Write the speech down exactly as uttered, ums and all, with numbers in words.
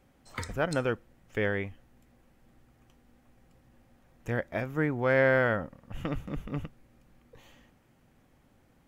Is that another fairy? They're everywhere.